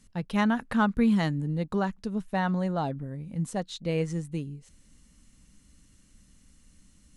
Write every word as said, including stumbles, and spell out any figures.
I cannot comprehend the neglect of a family library in such days as these.